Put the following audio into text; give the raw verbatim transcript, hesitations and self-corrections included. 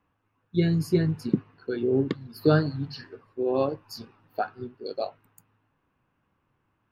烟酰肼可由乙酸乙酯和肼反应得到。